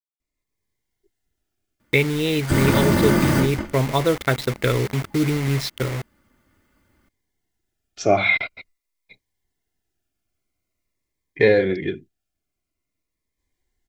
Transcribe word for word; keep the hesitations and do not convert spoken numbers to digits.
Beignets may also be made from other types of dough, including yeast dough. صح. جامد جدا.